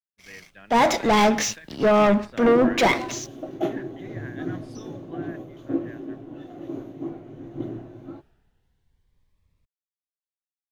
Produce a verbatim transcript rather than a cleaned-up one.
That makes your blue chance.